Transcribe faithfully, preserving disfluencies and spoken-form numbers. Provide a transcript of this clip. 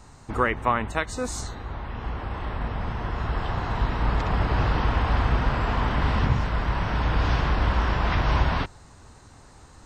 Grapevine, Texas.